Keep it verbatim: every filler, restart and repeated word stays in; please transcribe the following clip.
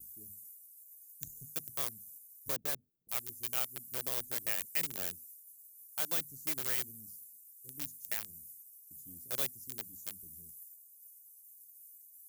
But that's obviously not what Bill Belichick had. Anyway, I'd like to see the Ravens at least challenge the Chiefs. I'd like to see there be something here.